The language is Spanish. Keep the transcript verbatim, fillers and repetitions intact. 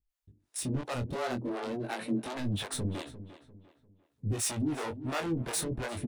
sino para toda la comunidad argentina en Jacksonville. Decidido, Mario empezó a planificar